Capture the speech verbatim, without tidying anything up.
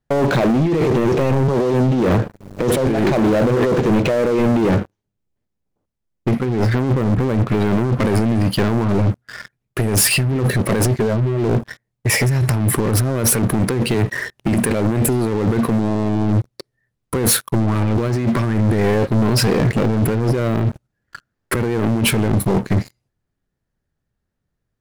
calibre que tiene que tener un juego hoy en día. Esa es la calidad de juego que tiene que haber hoy en día. Y pues es que por ejemplo la inclusión no me parece ni siquiera mala, pero es que lo que me parece que sea malo es que sea tan forzado hasta el punto de que literalmente eso se vuelve como pues como algo así para vender, no sé, las empresas ya perdieron mucho el enfoque.